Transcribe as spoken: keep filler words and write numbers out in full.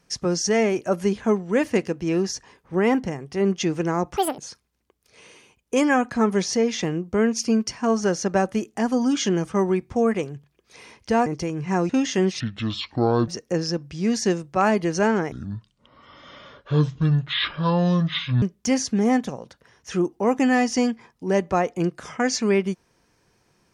expose of the horrific abuse rampant in juvenile prisons. In our conversation, Bernstein tells us about the evolution of her reporting, documenting how institutions she describes as abusive by design have been challenged and dismantled through organizing led by incarcerated